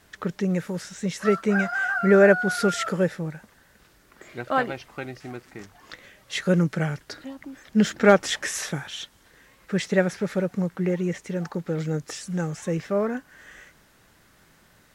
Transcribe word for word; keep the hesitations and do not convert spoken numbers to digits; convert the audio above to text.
As cortinhas fossem assim estreitinhas, melhor era para o soro escorrer fora. Já ficava a escorrer em cima de quê? Escorrer num prato. Nos pratos que se faz. Depois tirava-se para fora com uma colher e ia-se tirando com o pelo. Não, não saí fora.